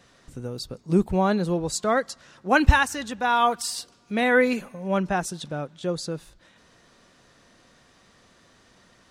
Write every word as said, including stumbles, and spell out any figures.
For those, but Luke one is where we'll start. One passage about Mary, one passage about Joseph.